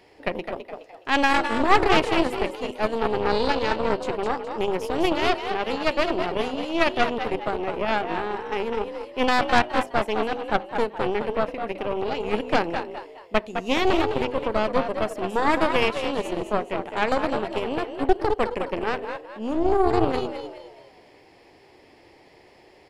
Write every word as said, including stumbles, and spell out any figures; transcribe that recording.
கிடைக்கும். ஆனால் moderation is the key. அது நம்ம நல்லா ஞாபகம் வச்சுக்கணும். நீங்கள் சொன்னீங்க நிறைய பேர் நிறைய டைம் குடிப்பாங்க. ஏன்னா ப்ராக்டிஸ் பார்த்தீங்கன்னா பத்து பன்னெண்டு காஃபி குடிக்கிறவங்கலாம் இருக்காங்க. பட் ஏன் நம்ம குடிக்கக்கூடாது? Because moderation is important. அளவு நமக்கு என்ன கொடுக்கப்பட்டிருக்குன்னா முந்நூறு மில்லி